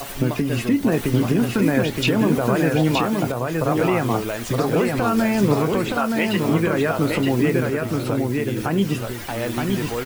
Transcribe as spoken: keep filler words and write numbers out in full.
Но это действительно, это единственное, чем им давали заниматься. Проблема. С другой стороны, нужно точно отметить невероятную самоуверенность. Они действительно...